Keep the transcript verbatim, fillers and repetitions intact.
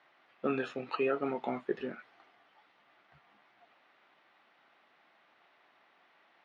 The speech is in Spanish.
donde fungía como coanfitrión.